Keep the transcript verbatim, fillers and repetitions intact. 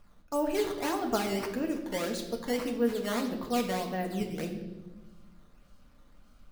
Oh, his alibi is good, of course, because he was around the club all that evening.